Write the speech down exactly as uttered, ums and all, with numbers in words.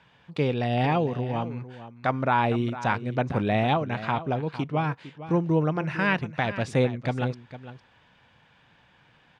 เกณฑ์แล้วรวมกำไรจากเงินปันผลแล้วนะครับเราก็คิดว่ารวมๆแล้วมัน ห้าถึงแปดเปอร์เซ็นต์ กำลัง